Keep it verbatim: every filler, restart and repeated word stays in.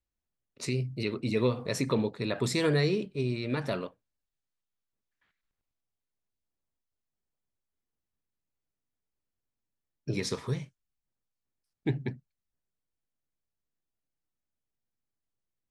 Sí, y llegó, y llegó, así como que la pusieron ahí y mátalo. Y eso fue.